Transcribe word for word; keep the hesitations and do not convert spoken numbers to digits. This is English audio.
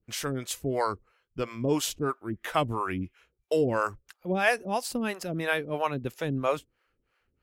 insurance for the Mostert recovery, or well, I, all signs. I mean, I, I want to defend most